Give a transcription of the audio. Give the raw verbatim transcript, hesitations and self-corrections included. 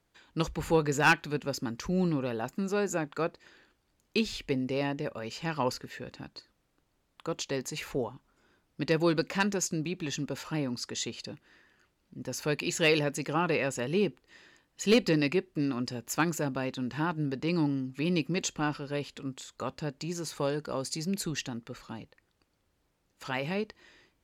Noch bevor gesagt wird, was man tun oder lassen soll, sagt Gott: Ich bin der, der euch herausgeführt hat. Gott stellt sich vor, mit der wohl bekanntesten biblischen Befreiungsgeschichte. Das Volk Israel hat sie gerade erst erlebt. Es lebte in Ägypten unter Zwangsarbeit und harten Bedingungen, wenig Mitspracherecht, und Gott hat dieses Volk aus diesem Zustand befreit. Freiheit